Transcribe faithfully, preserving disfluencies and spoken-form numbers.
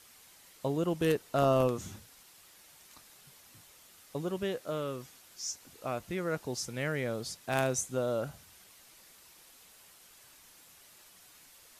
a little bit of a little bit of uh, theoretical scenarios as the